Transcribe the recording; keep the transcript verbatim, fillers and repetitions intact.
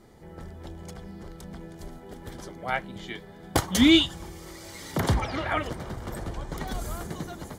Some wacky shit. Yeet! Out of the...